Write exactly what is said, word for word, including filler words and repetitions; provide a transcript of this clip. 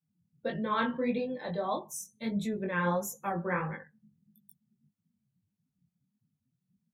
but non-breeding adults and juveniles are browner.